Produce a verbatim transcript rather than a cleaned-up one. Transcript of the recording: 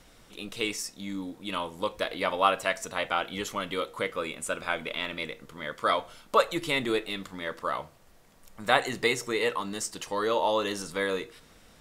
in case you, you know, looked at, you have a lot of text to type out, you just want to do it quickly instead of having to animate it in Premiere Pro, but you can do it in Premiere Pro. That is basically it on this tutorial. All it is is very,